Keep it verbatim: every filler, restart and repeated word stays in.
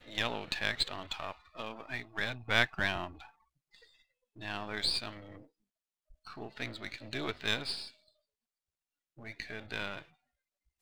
yellow text on top of a red background. Now there's some cool things we can do with this. We could uh,